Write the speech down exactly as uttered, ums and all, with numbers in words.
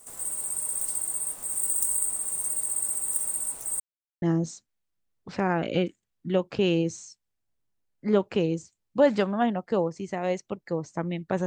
Las- o sea, el- lo que es, lo que es, pues yo me imagino que vos sí sabes porque vos también pasas